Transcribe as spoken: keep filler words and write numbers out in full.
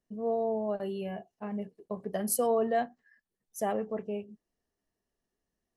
Vou aí a, a no hospital sola, sabe? Porque